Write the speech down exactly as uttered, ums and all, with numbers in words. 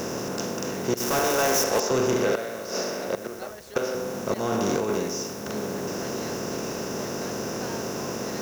His funny lines also hit the right notes and drew laughter among the audience.